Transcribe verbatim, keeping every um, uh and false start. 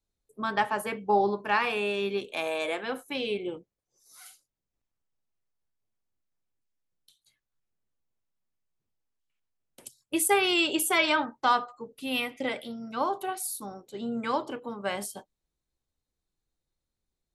mandar fazer bolo para ele. Era, meu filho. Isso aí, isso aí é um tópico que entra em outro assunto, em outra conversa.